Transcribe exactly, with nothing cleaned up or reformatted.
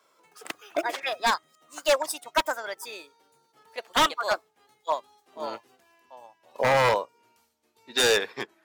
아 근데 야 이게 옷이 족같아서 그렇지. 그래 보통 예뻐. 어 어 어 어 이제